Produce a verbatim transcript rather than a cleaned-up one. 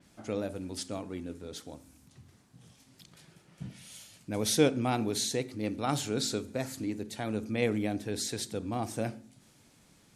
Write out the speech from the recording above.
Chapter eleven, we'll start reading at verse one. Now a certain man was sick, named Lazarus, of Bethany, the town of Mary and her sister Martha.